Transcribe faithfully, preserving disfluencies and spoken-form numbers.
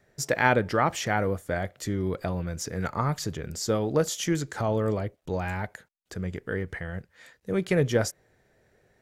is to add a drop shadow effect to elements in Oxygen. So let's choose a color like black to make it very apparent. Then we can adjust